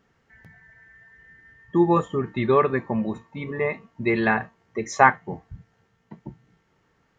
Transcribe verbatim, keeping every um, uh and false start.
Tubo surtidor de combustible de la Texaco.